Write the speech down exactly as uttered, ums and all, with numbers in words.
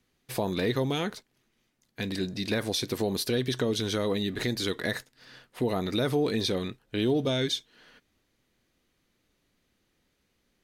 van Lego maakt. En die, die levels zitten vol met streepjescodes en zo. En je begint dus ook echt vooraan het level in zo'n rioolbuis.